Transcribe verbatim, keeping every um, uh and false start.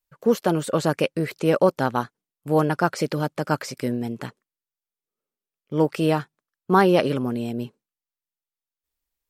Kustannusosakeyhtiö Otava vuonna kaksituhattakaksikymmentä. Lukija Maija Ilmoniemi.